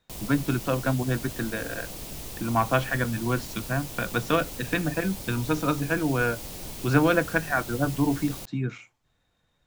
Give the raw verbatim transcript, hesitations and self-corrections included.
وبنته اللي بتقف جنبه هي البت اللي اللي ما عطاهاش حاجه من الورث، فاهم؟ فبس هو الفيلم حلو، المسلسل قصدي حلو و... وزي ما بقول لك فتحي عبد الوهاب دوره فيه خطير.